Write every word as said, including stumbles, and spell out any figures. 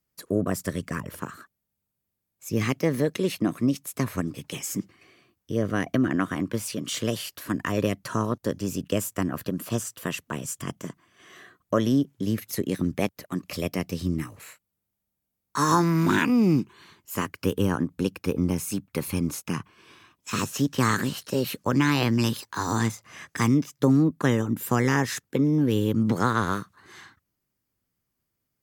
das oberste Regalfach. Sie hatte wirklich noch nichts davon gegessen. Ihr war immer noch ein bisschen schlecht von all der Torte, die sie gestern auf dem Fest verspeist hatte. Olli lief zu ihrem Bett und kletterte hinauf. »Oh Mann«, sagte er und blickte in das siebte Fenster. »Das sieht ja richtig unheimlich aus, ganz dunkel und voller Spinnweben. Brrr.«